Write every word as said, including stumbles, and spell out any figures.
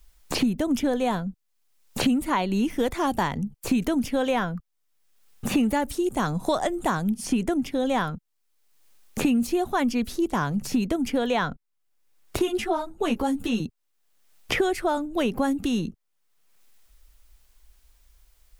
启动车辆，请踩离合踏板启动车辆，请在 P 档或 N 档启动车辆，请切换至 P 档启动车辆。天窗未关闭，车窗未关闭。